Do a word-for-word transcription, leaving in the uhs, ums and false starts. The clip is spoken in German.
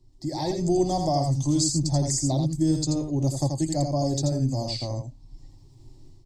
Die Einwohner waren größtenteils Landwirte oder Fabrikarbeiter in Warschau.